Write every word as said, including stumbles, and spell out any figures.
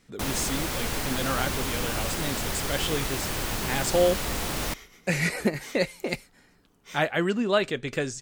that we see, like, can interact with the other housemates, especially this asshole. I, I really like it because